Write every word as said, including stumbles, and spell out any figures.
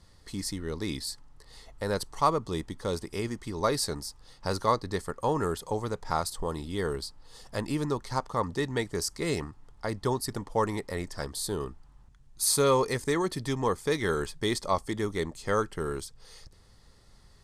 P C release, and that's probably because the A V P license has gone to different owners over the past twenty years, and even though Capcom did make this game, I don't see them porting it anytime soon. So if they were to do more figures based off video game characters,